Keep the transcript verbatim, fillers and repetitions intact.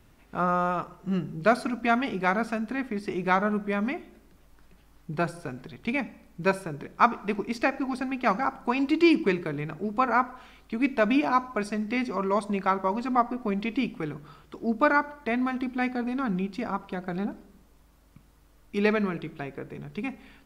दस रुपया में ग्यारह संतरे, फिर से ग्यारह रुपया में दस संतरे, ठीक है, दस संतरे। अब देखो इस टाइप के क्वेश्चन में क्या होगा, आप क्वांटिटी इक्वल कर लेना ऊपर आप, क्योंकि तभी आप परसेंटेज और लॉस निकाल पाओगे जब आपकी क्वांटिटी इक्वल हो। तो ऊपर आप टेन मल्टीप्लाई कर देना और नीचे आप क्या कर लेना, इलेवन मल्टीप्लाई कर देना, ठीक है।